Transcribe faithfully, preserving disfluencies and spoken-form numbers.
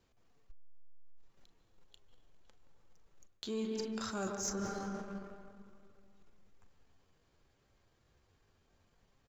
кейт хадсон